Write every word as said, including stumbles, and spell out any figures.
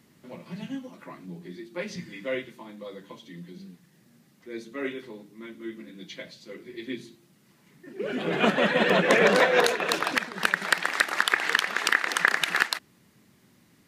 Well, I don't know what a crime walk is. It's basically very defined by the costume, because mm. there's very little movement in the chest, so it is...